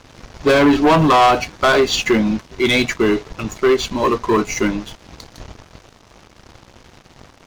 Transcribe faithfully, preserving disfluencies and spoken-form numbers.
There is one large bass string in each group and three smaller chord strings.